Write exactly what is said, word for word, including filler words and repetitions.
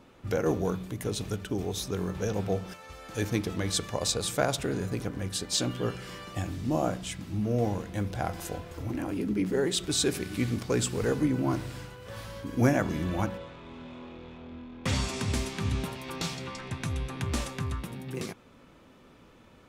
better work because of the tools that are available. They think it makes the process faster, they think it makes it simpler, and much more impactful. Well, now you can be very specific. You can place whatever you want, whenever you want.